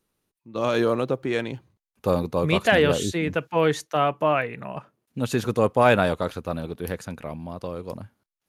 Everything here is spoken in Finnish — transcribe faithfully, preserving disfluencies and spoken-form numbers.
No ei ole noita pieniä. Toi, toi Mitä jos siitä poistaa painoa? No siis kun toi painaa jo kaksisataaneljäkymmentäyhdeksän grammaa toi kone.